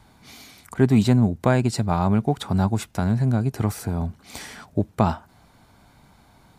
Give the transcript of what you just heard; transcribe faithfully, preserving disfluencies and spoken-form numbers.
그래도 이제는 오빠에게 제 마음을 꼭 전하고 싶다는 생각이 들었어요. 오빠,